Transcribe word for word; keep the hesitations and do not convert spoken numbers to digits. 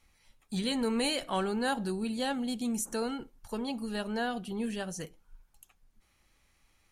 Il est nommé en l'honneur de William Livingstone, premier gouverneur du New Jersey.